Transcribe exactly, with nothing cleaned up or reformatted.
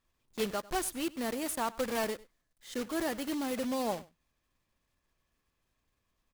எங்க அப்பா ஸ்வீட் நிறைய சாப்பிடுறாரு, சுகர் அதிகமாயிடுமோ?